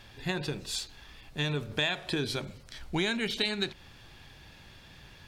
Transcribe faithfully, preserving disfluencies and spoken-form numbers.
repentance and of baptism. We understand that